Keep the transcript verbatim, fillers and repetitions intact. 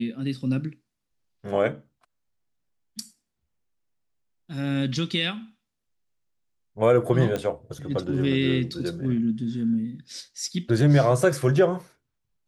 est indétrônable. Ouais. Euh, Joker. Ouais, le premier, Non, bien sûr, parce que j'ai pas le deuxième. Le, trouvé deux- le tout deuxième, est- trouvé le deuxième est skip. deuxième est un sax, faut le dire, hein.